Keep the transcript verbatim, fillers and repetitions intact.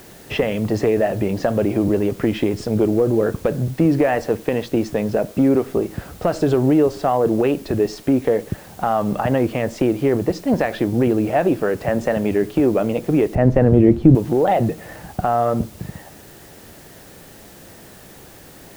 shame to say that, being somebody who really appreciates some good woodwork, but these guys have finished these things up beautifully. Plus there's a real solid weight to this speaker. Um, I know you can't see it here, but this thing's actually really heavy for a ten centimeter cube. I mean, it could be a ten centimeter cube of lead. Um,